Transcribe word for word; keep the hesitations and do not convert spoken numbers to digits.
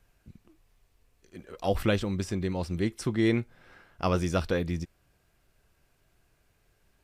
auch vielleicht um ein bisschen dem aus dem Weg zu gehen, aber sie sagte, ey, die